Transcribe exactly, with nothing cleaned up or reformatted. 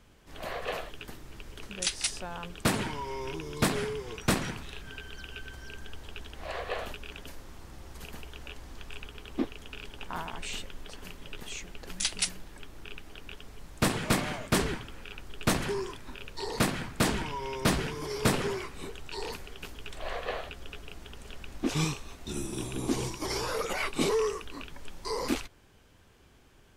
this um, ah shit, I need to shoot them again.